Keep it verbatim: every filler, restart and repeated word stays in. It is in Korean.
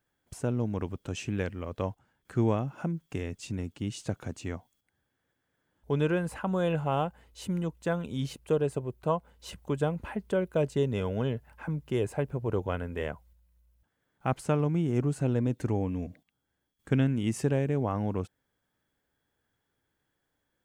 압살롬으로부터 신뢰를 얻어 그와 함께 지내기 시작하지요. 오늘은 사무엘하 십육 장 이십 절에서부터 십구 장 팔 절까지의 내용을 함께 살펴보려고 하는데요. 압살롬이 예루살렘에 들어온 후 그는 이스라엘의 왕으로